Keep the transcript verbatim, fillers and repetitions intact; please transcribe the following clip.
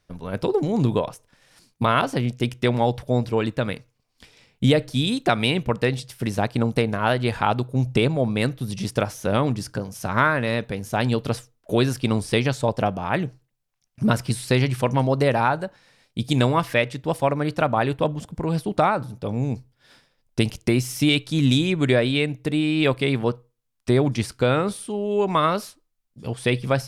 Não é todo mundo gosta. Mas a gente tem que ter um autocontrole também. E aqui também é importante frisar que não tem nada de errado com ter momentos de distração, descansar, né? Pensar em outras coisas que não seja só trabalho, mas que isso seja de forma moderada e que não afete tua forma de trabalho e tua busca por resultados. Então, tem que ter esse equilíbrio aí entre, ok, vou ter o descanso, mas eu sei que vai